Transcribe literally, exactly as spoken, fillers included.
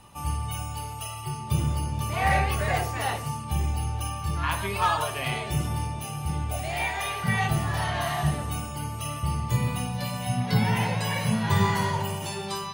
Merry Christmas! Happy Holidays! Merry Christmas!